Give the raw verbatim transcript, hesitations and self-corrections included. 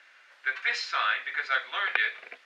that this sign, because I've learned it,